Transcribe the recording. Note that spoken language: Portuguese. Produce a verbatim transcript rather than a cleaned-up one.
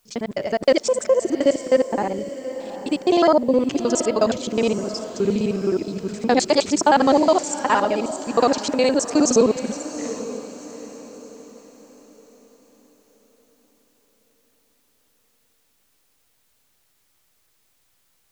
E tem algum que você goste menos do livro? Eu acho que a gente fala não gostar, mas que goste menos que os outros.